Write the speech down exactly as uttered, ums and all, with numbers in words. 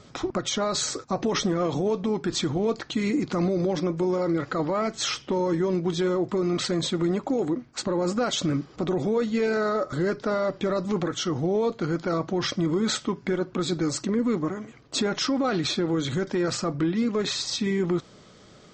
падчас апошняга году пяцігодкі, і таму можна было меркаваць, што ён будзе ў пэўным сэнсе выніковым, справаздачным. Па-другое, гэта перадвыбарчы год, гэта апошні выступ перад прэзідэнцкімі выбарамі. Ці адчуваліся вось гэтыя асаблівасці